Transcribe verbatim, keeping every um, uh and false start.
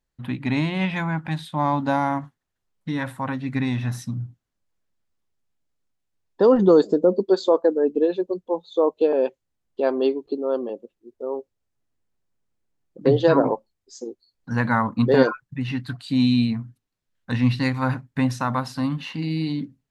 tua igreja ou é pessoal da que é fora de igreja, assim? Tem os dois, tem tanto o pessoal que é da igreja quanto o pessoal que é, que é amigo que não é membro. Então, é bem Então, geral. Assim, legal. Então, bem eu amplo. acredito que a gente deve pensar bastante